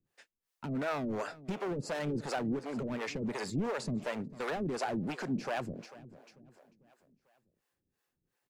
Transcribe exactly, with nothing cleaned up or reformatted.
I don't know. People were saying it's because I wouldn't go on your show because it's you or something. The reality is I we couldn't travel.